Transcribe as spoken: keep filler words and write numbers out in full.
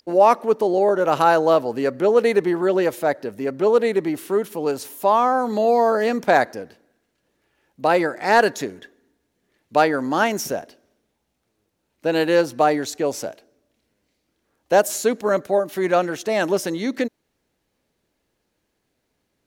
walk with the Lord at a high level, the ability to be really effective, the ability to be fruitful is far more impacted by your attitude, by your mindset, than it is by your skill set. That's super important for you to understand. Listen, you can